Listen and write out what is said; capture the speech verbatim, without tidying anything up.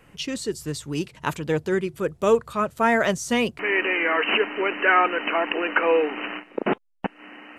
Massachusetts this week after their thirty-foot boat caught fire and sank. Mayday, our ship went down in Tarpaulin Cove.